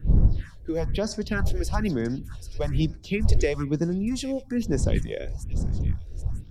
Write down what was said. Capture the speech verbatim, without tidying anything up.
who had just returned from his honeymoon when he came to David with an unusual business idea.